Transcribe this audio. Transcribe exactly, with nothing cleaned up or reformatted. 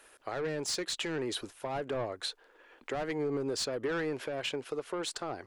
I ran six journeys with five dogs, driving them in the Siberian fashion for the first time.